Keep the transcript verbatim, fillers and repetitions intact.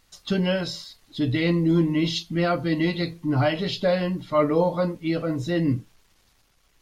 Tunnels zu den nun nicht mehr benötigten Haltestellen verloren ihren Sinn.